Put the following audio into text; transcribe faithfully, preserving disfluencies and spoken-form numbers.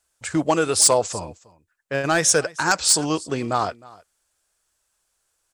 who wanted a cell phone. And I said, absolutely not.